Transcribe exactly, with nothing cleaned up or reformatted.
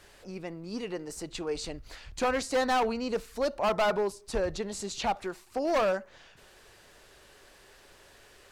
even needed in this situation. To understand that, we need to flip our Bibles to Genesis chapter four.